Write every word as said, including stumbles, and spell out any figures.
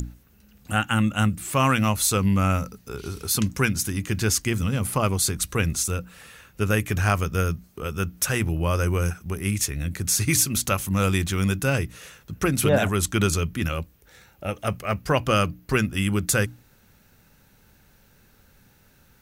uh, and and firing off some uh, some prints that you could just give them, you know, five or six prints that that they could have at the at the table while they were, were eating, and could see some stuff from earlier during the day. The prints were yeah. never as good as a you know a, a, a proper print that you would take